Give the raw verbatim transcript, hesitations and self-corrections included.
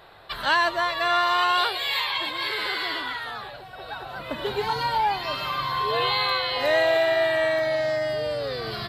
Asa ka? Gimana?